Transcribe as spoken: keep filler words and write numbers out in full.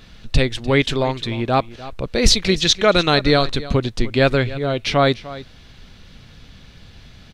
It takes way too long to heat up, but basically just got an idea how to put it together. Here I tried